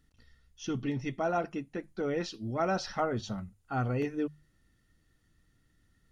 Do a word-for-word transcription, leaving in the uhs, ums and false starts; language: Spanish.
Su principal arquitecto es Wallace Harrison, a raíz de un